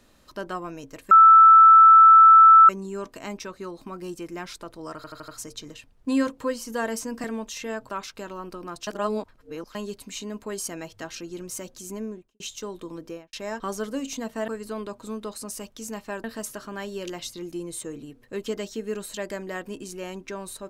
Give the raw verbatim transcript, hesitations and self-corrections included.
davam edir və New-York ən çox yoluxma qeyd edilən ştat olaraq seçilir. New-York polis idarəsinin Karmotuşa aşkarlandığını açıqlayan Belxan yetmişinin polis əməkdaşı iyirmi səkkizinin mülki işçi olduğunu deyən şəxs hazırda üç nəfər COVID on doqquzun doxsan səkkiz nəfərinin xəstəxanaya yerləşdirildiyini söyləyib. Ölkədəki virus rəqəmlərini izləyən Johns